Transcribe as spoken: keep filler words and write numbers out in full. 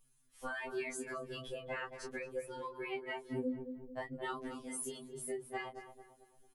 Five years ago he came back to bring his little grandnephew, but nobody has seen him since then.